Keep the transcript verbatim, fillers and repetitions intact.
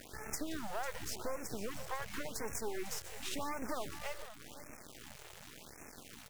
Team Red has closed the Youth Park Concert Series, Sean Hook and